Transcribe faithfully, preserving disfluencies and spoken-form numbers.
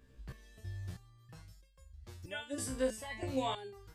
No, this is the second one.